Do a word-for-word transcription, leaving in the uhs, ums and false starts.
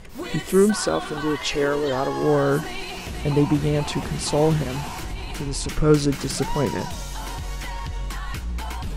He threw himself into a chair without a word, and they began to console him for the supposed disappointment.